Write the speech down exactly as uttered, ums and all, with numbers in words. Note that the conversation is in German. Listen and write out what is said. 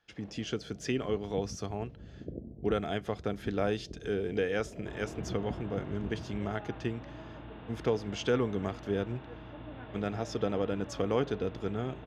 T-Shirts für zehn Euro rauszuhauen, wo dann einfach dann vielleicht äh, in der ersten, ersten zwei Wochen bei, mit dem richtigen Marketing fünftausend Bestellungen gemacht werden und dann hast du dann aber deine zwei Leute da drinne